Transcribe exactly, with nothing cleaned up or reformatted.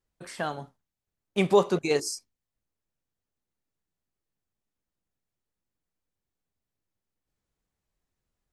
que chama? Em português.